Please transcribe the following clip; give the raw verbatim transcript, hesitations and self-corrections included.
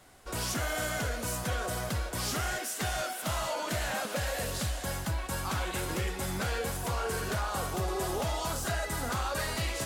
Schönste, schönste Frau der Welt, einen Himmel voller Rosen habe ich